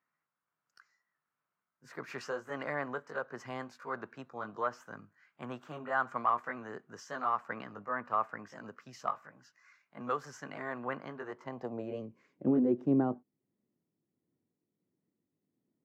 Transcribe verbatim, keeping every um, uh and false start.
The scripture says, then Aaron lifted up his hands toward the people and blessed them. And he came down from offering the, the sin offering and the burnt offerings and the peace offerings. And Moses and Aaron went into the tent of meeting. And when they came out,